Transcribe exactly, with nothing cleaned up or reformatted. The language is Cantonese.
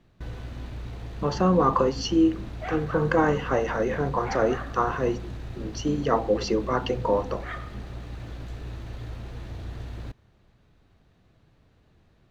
學生話佢知登豐街係喺香港仔，但係唔知有冇小巴經嗰度